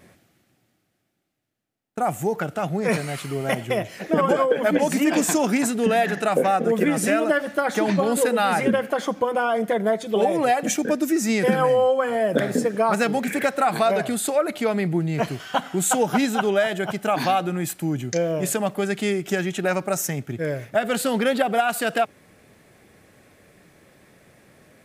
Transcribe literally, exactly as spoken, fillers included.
Travou, cara. Tá ruim a internet do L E D hoje. Não, é bom, é bom que fica o sorriso do L E D travado aqui na tela, deve tá que chupando, é um bom cenário. O vizinho deve estar tá chupando a internet do L E D. Ou o L E D chupa do vizinho é, também. Ou é, deve ser gato. Mas é bom que fica travado é. aqui. Olha que homem bonito. O sorriso do L E D aqui travado no estúdio. É. Isso é uma coisa que, que a gente leva para sempre. É. Everson, um grande abraço e até a